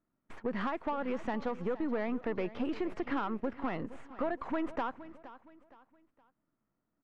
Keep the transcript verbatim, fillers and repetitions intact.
With high-quality essentials you'll be wearing for vacations to come with Quince. Go to Quince dot com.